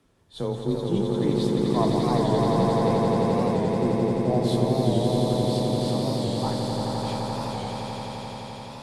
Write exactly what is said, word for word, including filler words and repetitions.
So if we decrease the carbohydrate, we will also